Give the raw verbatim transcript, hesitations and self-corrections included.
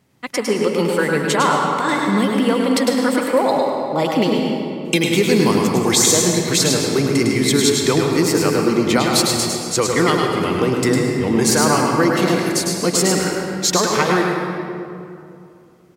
Actively looking for a new job, but might be open to the perfect role, like me. In a given month, over seventy percent of LinkedIn users don't visit other leading job sites. So if you're not looking on LinkedIn, you'll miss out on great candidates like Sandra. Start hiring.